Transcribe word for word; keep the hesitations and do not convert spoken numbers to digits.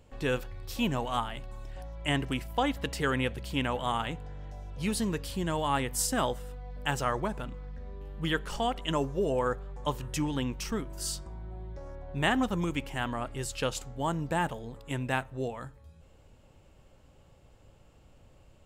Kino Eye, and we fight the tyranny of the Kino Eye using the Kino Eye itself as our weapon. We are caught in a war of dueling truths. Man with a Movie Camera is just one battle in that war.